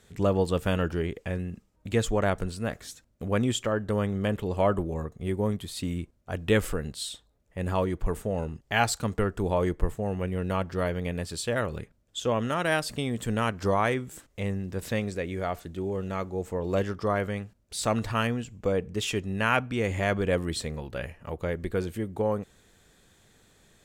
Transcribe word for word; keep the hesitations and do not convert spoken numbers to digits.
levels of energy. And guess what happens next? When you start doing mental hard work, you're going to see a difference in how you perform as compared to how you perform when you're not driving it necessarily. So I'm not asking you to not drive in the things that you have to do or not go for leisure driving sometimes, but this should not be a habit every single day, okay? Because if you're going